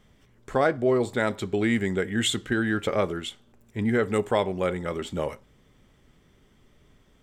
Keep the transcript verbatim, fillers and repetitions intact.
Pride boils down to believing that you're superior to others, and you have no problem letting others know it.